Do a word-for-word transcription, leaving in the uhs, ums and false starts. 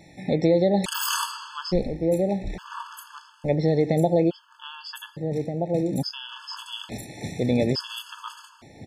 Itu aja lah. Itu aja lah. Nggak bisa ditembak lagi. Bisa ditembak lagi. Jadi nggak bisa.